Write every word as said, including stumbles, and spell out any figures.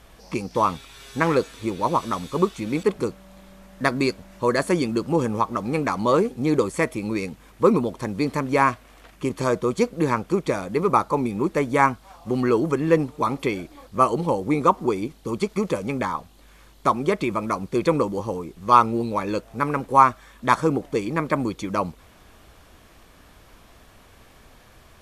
kiện toàn, năng lực, hiệu quả hoạt động có bước chuyển biến tích cực. Đặc biệt, hội đã xây dựng được mô hình hoạt động nhân đạo mới như đội xe thiện nguyện với mười một thành viên tham gia, kịp thời tổ chức đưa hàng cứu trợ đến với bà con miền núi Tây Giang, vùng lũ Vĩnh Linh, Quảng Trị và ủng hộ quyên góp quỹ tổ chức cứu trợ nhân đạo. Tổng giá trị vận động từ trong nội bộ hội và nguồn ngoại lực năm năm qua đạt hơn một tỷ năm trăm mười triệu đồng.